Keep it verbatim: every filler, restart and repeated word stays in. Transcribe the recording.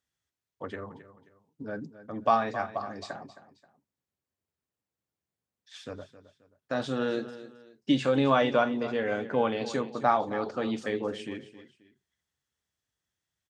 我就能能帮一下，帮一下嘛。是的，但是地球另外一端的那些人跟我联系又不大，我没有特意飞过去。